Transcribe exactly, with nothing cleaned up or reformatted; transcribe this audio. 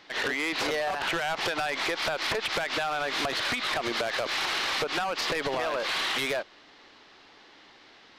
creates yeah. an updraft, and I get that pitch back down, and I, my speed coming back up. But now it's stabilized. Kill it. You got